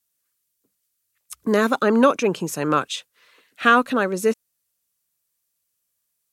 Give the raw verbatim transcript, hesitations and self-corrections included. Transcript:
Now that I'm not drinking so much, how can I resist